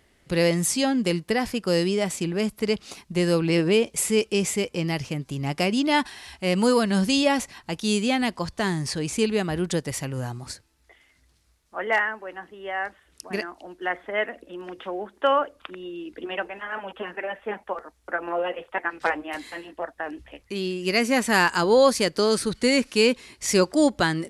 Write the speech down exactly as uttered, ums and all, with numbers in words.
prevención del tráfico de vida silvestre de W C S en Argentina. Karina, eh, muy buenos días. Aquí Diana Costanzo y Silvia Marucho te saludamos. Hola, buenos días. Bueno, un placer y mucho gusto. Y primero que nada, muchas gracias por promover esta campaña tan importante. Y gracias a, a vos y a todos ustedes que se ocupan